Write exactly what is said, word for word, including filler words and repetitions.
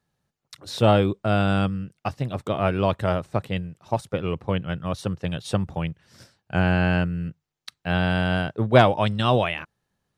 So um, I think I've got a, like a fucking hospital appointment or something at some point. Um, uh, well, I know I am.